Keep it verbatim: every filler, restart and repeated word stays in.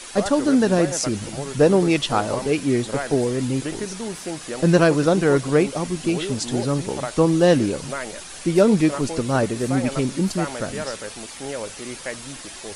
I told them that I had seen him, then only a child, eight years before in Naples, and that I was under great obligations to his uncle, Don Lelio. The young duke was delighted, and we became intimate friends.